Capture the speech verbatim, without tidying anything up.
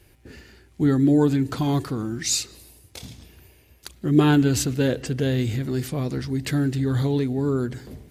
We are more than conquerors. Remind us of that today, Heavenly Father, as we turn to your holy word.